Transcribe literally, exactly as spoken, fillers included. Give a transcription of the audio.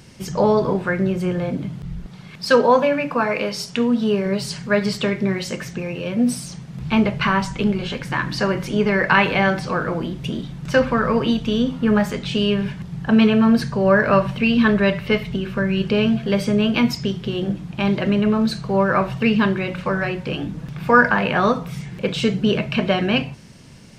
It's all over New Zealand. So all they require is two years registered nurse experience and a passed English exam. So it's either I E L T S or O E T. So for O E T, you must achieve a minimum score of three hundred fifty for reading, listening, and speaking, and a minimum score of three hundred for writing. For I E L T S, it should be academic.